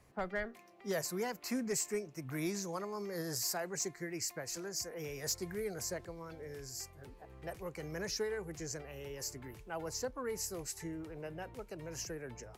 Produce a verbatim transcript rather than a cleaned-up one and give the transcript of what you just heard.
program? Yes, we have two distinct degrees. One of them is Cybersecurity Specialist, an A A S degree, and the second one is Network Administrator, which is an A A S degree. Now, what separates those two in the Network Administrator job